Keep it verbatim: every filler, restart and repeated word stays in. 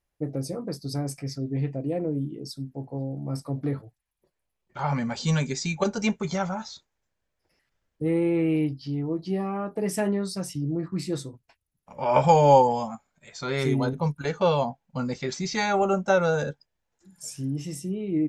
alimentación, pues tú sabes que soy vegetariano y es un poco más complejo. Ah, me imagino que sí. ¿Cuánto tiempo ya vas? Eh, llevo ya tres años así muy juicioso. Oh, eso es igual Sí, complejo. Un ejercicio de voluntad, brother. sí, sí, sí.